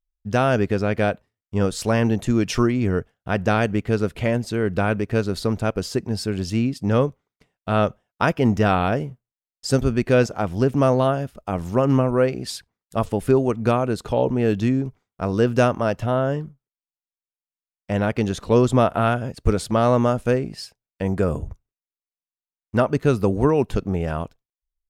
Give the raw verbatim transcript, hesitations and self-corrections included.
die because I got, you know, slammed into a tree, or I died because of cancer, or died because of some type of sickness or disease. No, uh, I can die simply because I've lived my life, I've run my race, I fulfill what God has called me to do, I lived out my time, and I can just close my eyes, put a smile on my face, and go. Not because the world took me out,